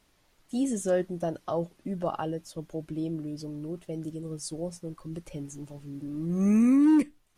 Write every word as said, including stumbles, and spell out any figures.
Diese sollten dann auch über alle zur Problemlösung notwendigen Ressourcen und Kompetenzen verfügen.